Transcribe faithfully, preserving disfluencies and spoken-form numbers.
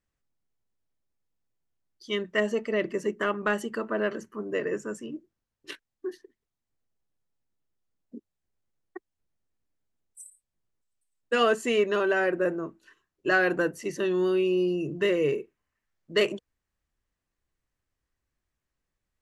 ¿Quién te hace creer que soy tan básica para responder eso así? No, sí, no, la verdad no. La verdad sí soy muy de, de,